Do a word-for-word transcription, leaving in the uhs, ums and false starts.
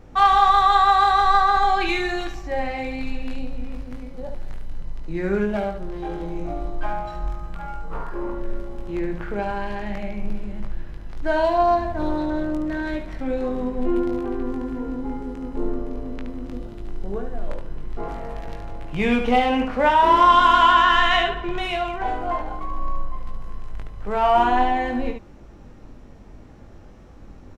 Oh, you say you love me, you cry the long night through. Well, you can cry me a river, cry me